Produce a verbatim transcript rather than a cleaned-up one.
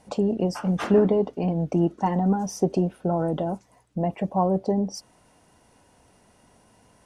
The city is included in the Panama City, Florida Metropolitan